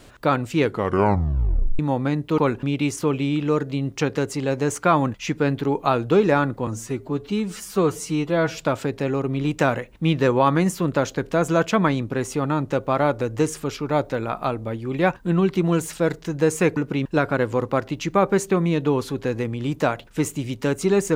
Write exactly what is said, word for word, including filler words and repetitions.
ca în fiecare an. Momentul mirisoliilor din cetățile de scaun și pentru al doilea an consecutiv sosirea ștafetelor militare. Mii de oameni sunt așteptați la cea mai impresionantă paradă desfășurată la Alba Iulia în ultimul sfert de secol, la care vor participa peste o mie două sute de militari. Festivitățile se